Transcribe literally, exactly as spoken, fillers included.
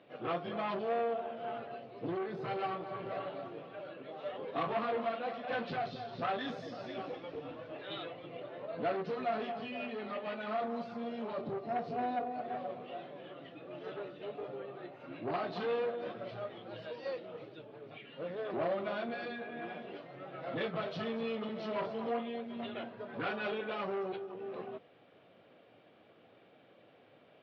lazima huu huri salamu abo harumana kikanchashi halisi na rutula hiki mabwana harusi watukufu waje waonane neba chini mji wa Fumuni na naledaho